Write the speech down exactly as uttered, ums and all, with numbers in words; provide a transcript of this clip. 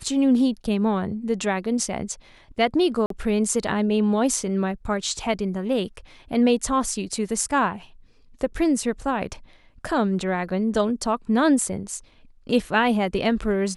afternoon heat came on, the dragon said, "Let me go, Prince, that I may moisten my parched head in the lake, and may toss you to the sky." The prince replied, "Come, dragon, don't talk nonsense. If I had the emperor's